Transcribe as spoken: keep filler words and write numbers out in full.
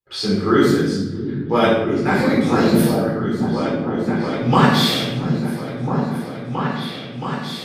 some cruises, but he's not going to be playing flat cruises much, much, much, much.